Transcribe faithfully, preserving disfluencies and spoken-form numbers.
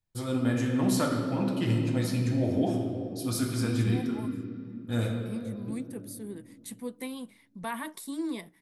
O brasileiro médio ele não sabe o quanto que rende, mas rende um horror se você fizer Rende um direito. horror. É. Rende muito absurdo. Tipo, tem barraquinha.